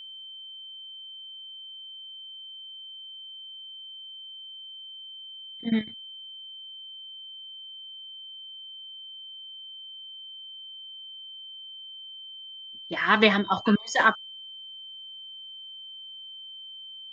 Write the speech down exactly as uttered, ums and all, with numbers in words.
Mhm. Ja, wir haben auch Gemüse ab.